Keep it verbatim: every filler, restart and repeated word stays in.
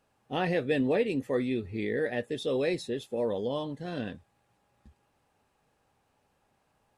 I have been waiting for you here at this oasis for a long time.